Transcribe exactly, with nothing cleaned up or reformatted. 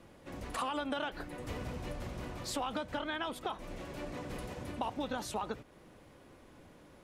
थाल अंदर रख, स्वागत करना है ना उसका। बापू तेरा स्वागत।